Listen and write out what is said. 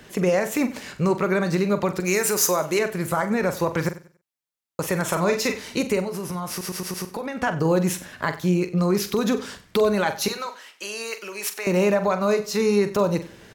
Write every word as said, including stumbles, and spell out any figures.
S B S, no programa de língua portuguesa. Eu sou a Beatriz Wagner, a sua apresentadora você nessa noite, e temos os nossos comentadores aqui no estúdio, Tony Latino e Luiz Pereira. Boa noite, Tony.